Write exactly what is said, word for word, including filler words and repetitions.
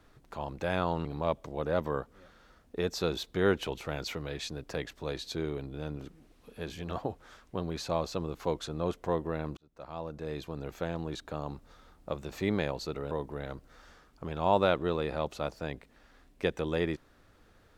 calm down, them up, whatever. Yeah. It's a spiritual transformation that takes place too. And then, as you know, when we saw some of the folks in those programs at the holidays, when their families come, of the females that are in the program, I mean, all that really helps, I think, get the ladies